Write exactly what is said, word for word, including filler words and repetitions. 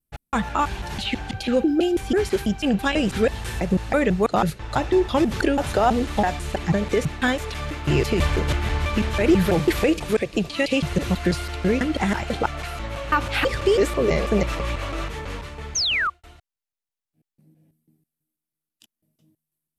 are to a main series of eating fights at the word of work of God to come through God and this time to you too. Be ready for the great ready to take the doctor's story and add life. Have happy listening.